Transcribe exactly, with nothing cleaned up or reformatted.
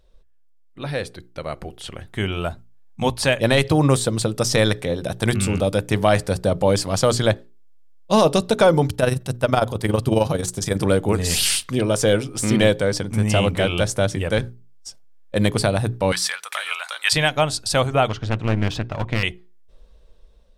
lähestyttävä putsle. Kyllä. Mut se... Ja ne ei tunnu semmoiselta selkeiltä, että nyt mm. sulta otettiin vaihtoehtoja pois, vaan se on silleen, oh, totta kai mun pitää jättää tämä kotilo tuohon, ja sitten siihen tulee joku, niin. jolla se sinetöi sen, että niin, sä voi käyttää sitä sitten Jep. ennen kuin sä lähdet pois sieltä tai jotain. Ja siinä kanssa se on hyvä, koska se tulee myös se, että okei,